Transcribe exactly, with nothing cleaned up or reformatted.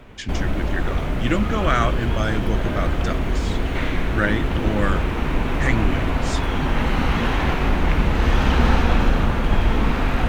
relationship with your dog. You don't go out and buy a book about ducks, right? Or penguins.